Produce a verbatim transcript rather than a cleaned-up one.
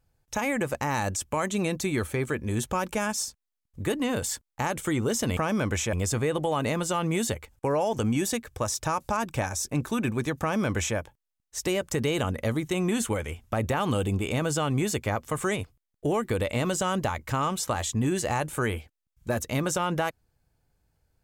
Tired of ads barging into your favorite news podcasts? Good news. Ad-free listening Prime membership is available on Amazon Music for all the music plus top podcasts included with your Prime membership. Stay up to date on everything newsworthy by downloading the Amazon Music app for free or go to amazon.com slash news ad free. That's Amazon dot com.